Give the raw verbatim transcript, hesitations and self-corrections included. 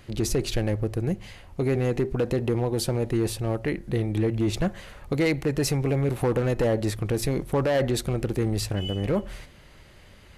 చేస్తే ఎక్స్టెండ్ అయిపోతుంది. ఓకే, నేనైతే ఇప్పుడైతే డెమో కోసం అయితే చేస్తున్నా కాబట్టి నేను డిలీట్ చేసిన. ఓకే, ఇప్పుడైతే సింపుల్గా మీరు ఫోటోని అయితే యాడ్ చేసుకుంటారు. ఫోటో యాడ్ చేసుకున్న తర్వాత ఏం చేస్తారంటే మీరు